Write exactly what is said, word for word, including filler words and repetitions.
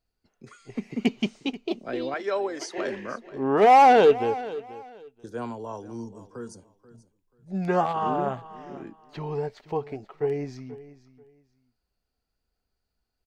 Like, why you always sweating, bro? Run! Because they don't allow lube in prison. Nah. Yo, that's fucking crazy.